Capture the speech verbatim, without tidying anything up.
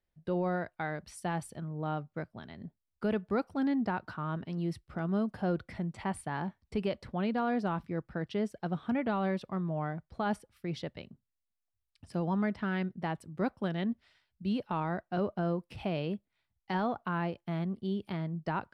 adore, are obsessed, and love Brooklinen. Go to brooklinen dot com and use promo code Contessa to get twenty dollars off your purchase of one hundred dollars or more, plus free shipping. So one more time, that's Brooklinen, B R O O K L I N E N dot